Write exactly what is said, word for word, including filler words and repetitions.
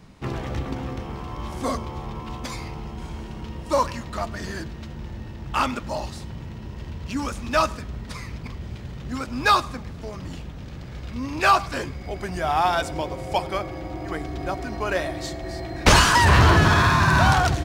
Fuck. Fuck you, Copperhead. I'm the boss. You was nothing. You was nothing before me. Nothing! Open your eyes, motherfucker. You ain't nothing but ashes.